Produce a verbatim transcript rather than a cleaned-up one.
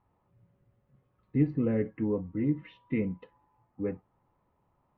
This led to a brief stint with